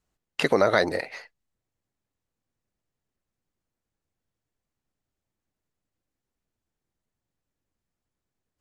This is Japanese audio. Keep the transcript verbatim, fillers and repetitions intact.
結構長いね。